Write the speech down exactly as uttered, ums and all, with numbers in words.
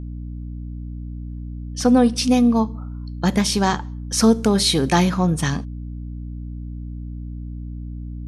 その一年後、私は曹洞宗大本山